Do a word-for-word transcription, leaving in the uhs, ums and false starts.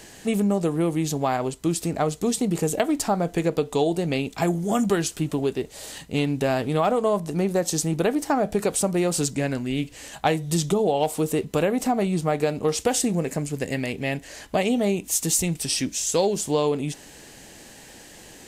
I don't even know the real reason why I was boosting. I was boosting because every time I pick up a gold M eight, I one burst people with it. And, uh, you know, I don't know if maybe that's just me, but every time I pick up somebody else's gun in League, I just go off with it. But every time I use my gun, or especially when it comes with the M eight, man, my M eight just seems to shoot so slow and easy.